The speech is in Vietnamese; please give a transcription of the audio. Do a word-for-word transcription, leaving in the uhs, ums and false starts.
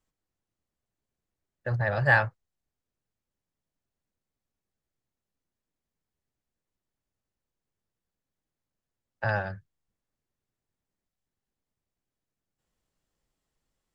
Trong thầy bảo sao? À,